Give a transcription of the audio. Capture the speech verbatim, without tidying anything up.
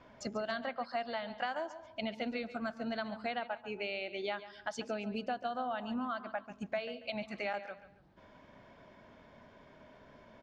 Se podrán recoger las entradas en el Centro de Información de la Mujer a partir de, de ya. Así que os invito a todos, os animo a que participéis en este teatro.